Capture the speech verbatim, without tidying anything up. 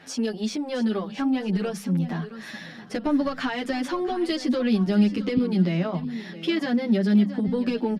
징역 이십 년으로 형량이 늘었습니다. 재판부가 가해자의 성범죄 시도를 인정했기 때문인데요. 피해자는 여전히 보복의 공포